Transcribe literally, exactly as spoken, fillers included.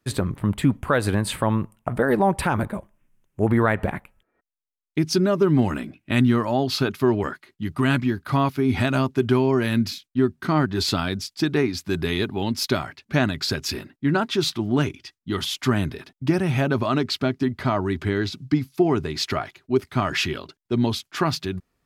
wisdom from two presidents from a very long time ago. We'll be right back. It's another morning, and you're all set for work. You grab your coffee, head out the door, and your car decides today's the day it won't start. Panic sets in. You're not just late, you're stranded. Get ahead of unexpected car repairs before they strike with CarShield, the most trusted